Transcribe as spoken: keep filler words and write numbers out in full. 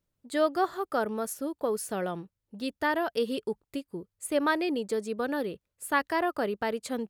ଯୋଗଃ କର୍ମସୁ କୌଶଳମ୍ ଗୀତାର ଏହି ଉକ୍ତିକୁ ସେମାନେ ନିଜ ଜୀବନରେ ସାକାର କରିପାରିଛନ୍ତି ।